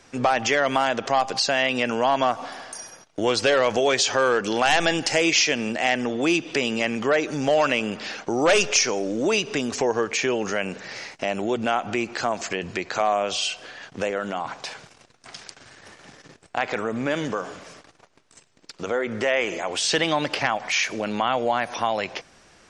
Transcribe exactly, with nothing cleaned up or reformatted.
by Jeremiah the prophet, saying, in Ramah was there a voice heard, lamentation and weeping and great mourning, Rachel weeping for her children, and would not be comforted because they are not. I can remember the very day I was sitting on the couch when my wife Holly